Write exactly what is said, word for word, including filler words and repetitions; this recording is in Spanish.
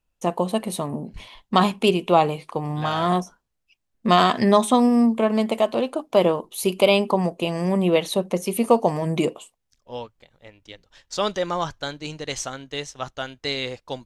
Esas cosas que son más espirituales, como Claro. más, más, no son realmente católicos, pero sí creen como que en un universo específico como un Dios. Ok, entiendo. Son temas bastante interesantes, bastante